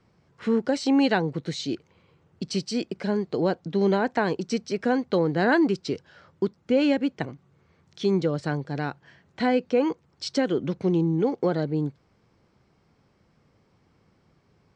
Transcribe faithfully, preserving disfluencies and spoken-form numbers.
風化しみらんぐとしいちちいかんとはどうなあたんいちちいかんとならんりちうってやびたん金城さんから体験ちちゃるろくにんのわらびん